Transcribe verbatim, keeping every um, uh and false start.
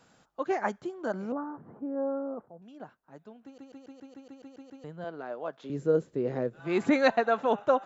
Okay, I think the last here for me lah. I don't think like what Jesus they have facing at the photo.